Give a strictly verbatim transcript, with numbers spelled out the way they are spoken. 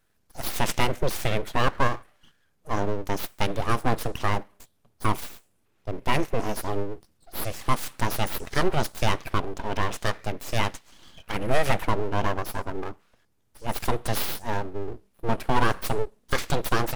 Verständnis für den Körper, ähm, dass dann die Aufmerksamkeit auf dem Denken ist und sich hofft, dass jetzt ein anderes Pferd kommt oder statt dem Pferd ein Löwe kommt oder was auch immer. Jetzt kommt das ähm, Motorrad zum achtundzwanzig